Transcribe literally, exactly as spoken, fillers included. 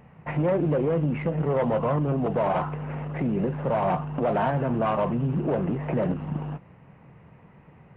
إحياء ليالي شهر رمضان المبارك في مصر والعالم العربي والإسلامي.